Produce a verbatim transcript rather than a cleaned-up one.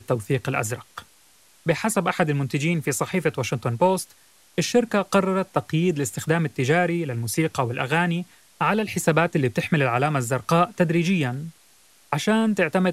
التوثيق الأزرق. بحسب أحد المنتجين في صحيفة واشنطن بوست، الشركة قررت تقييد الاستخدام التجاري للموسيقى والأغاني على الحسابات اللي بتحمل العلامة الزرقاء تدريجياً عشان تعتمد